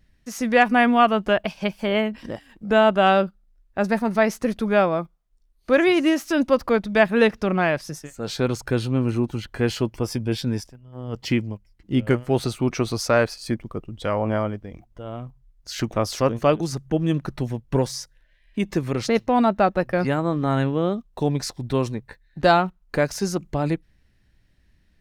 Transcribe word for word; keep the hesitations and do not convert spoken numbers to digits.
Ти си бях най-младата. Е-хе-хе. Да, да. Аз бях на двайсет и три тогава. Първи и единствен път, който бях лектор на Еф Си Си. Сега ще разкажем, между другото, ще кажеш, защото това си беше наистина ачивмент. И да. Какво се случва с Еф Си Си-то като цяло, няма ли да има? Да. Това, това, това го запомням като въпрос. И те връща. Е по-нататъка. Диана Нанева, комикс художник. Да. Как се запали